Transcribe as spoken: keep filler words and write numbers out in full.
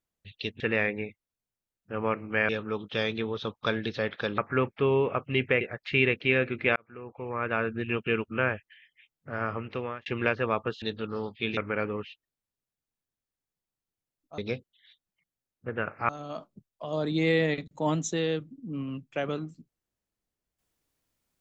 कितने चले आएंगे। अमाउंट में हम लोग जाएंगे वो सब कल डिसाइड कर लें। आप लोग तो अपनी पैक अच्छी ही रखिएगा क्योंकि आप लोगों को वहाँ ज्यादा दिन रुकने रुकना है। अ, हम तो वहाँ शिमला से वापस नहीं दोनों के लिए और मेरा दोस्त आएंगे, है ना। आप अ, और ये कौन से ट्रैवल